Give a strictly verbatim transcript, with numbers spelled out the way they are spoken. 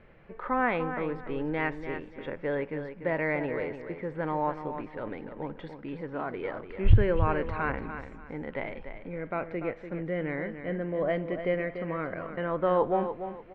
crying or was being nasty, which I feel like is better anyways, because then I'll also be filming. It won't just be his audio. Usually a lot of times in a day. You're about to get some dinner, and then we'll end at dinner tomorrow. And although it won't